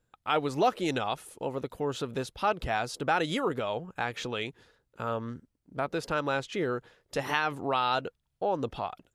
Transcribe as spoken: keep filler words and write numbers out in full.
I was lucky enough over the course of this podcast, about a year ago, actually, um, about this time last year, to have Rod on the pod.